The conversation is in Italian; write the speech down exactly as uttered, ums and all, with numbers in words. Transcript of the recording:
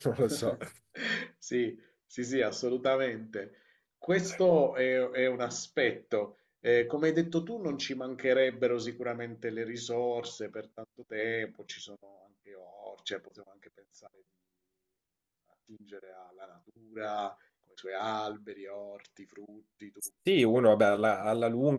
non lo so. Sì, sì, sì, assolutamente. Questo è, è un aspetto. Eh, come hai detto tu, non ci mancherebbero sicuramente le risorse per tanto tempo, ci sono anche orce, possiamo anche pensare di attingere alla natura, con i suoi alberi, orti, frutti, tutto. Sì, uno, vabbè, alla, alla lunga